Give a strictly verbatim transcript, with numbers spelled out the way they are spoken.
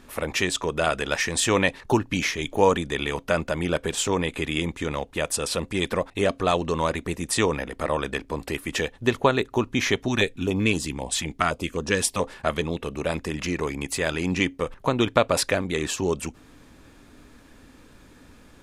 Francesco Dà dell'Ascensione colpisce i cuori delle ottantamila persone che riempiono Piazza San Pietro e applaudono a ripetizione le parole del pontefice, del quale colpisce pure l'ennesimo simpatico gesto avvenuto durante il giro iniziale in jeep, quando il Papa scambia il suo zucchero